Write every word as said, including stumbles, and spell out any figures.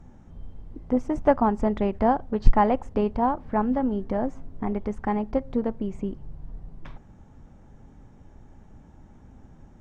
This is the concentrator which collects data from the meters and it is connected to the P C.